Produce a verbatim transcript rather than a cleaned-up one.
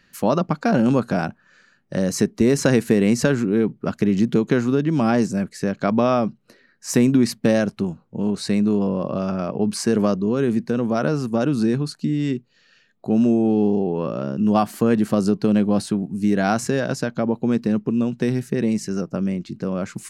foda pra caramba, cara. É, você ter essa referência, eu acredito eu que ajuda demais, né? Porque você acaba sendo esperto ou sendo uh, observador, evitando várias, vários erros que, como uh, no afã de fazer o teu negócio virar, você, você acaba cometendo por não ter referência exatamente. Então, eu acho